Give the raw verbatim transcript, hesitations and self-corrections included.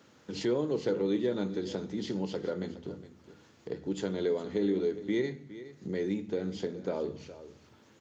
o se arrodillan ante el Santísimo Sacramento, escuchan el Evangelio de pie, meditan sentados.